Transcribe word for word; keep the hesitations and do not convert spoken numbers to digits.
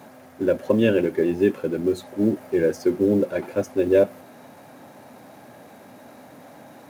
La première est localisée près de Moscou et la seconde à Krasnaïa Polytechnique.